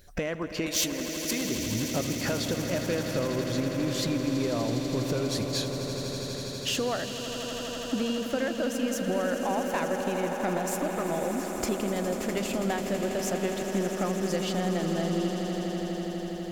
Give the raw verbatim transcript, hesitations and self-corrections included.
Fabrication and fitting of the custom F F Os and U C V L orthoses. Sure. The foot orthoses were all fabricated from a slipper mold, taken in a traditional method with the subject in a prone position and then